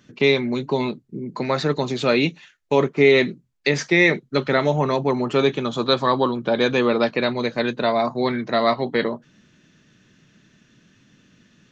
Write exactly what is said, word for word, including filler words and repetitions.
que muy con, ¿cómo ser conciso ahí? Porque es que lo queramos o no, por mucho de que nosotros de forma voluntaria de verdad queramos dejar el trabajo en el trabajo, pero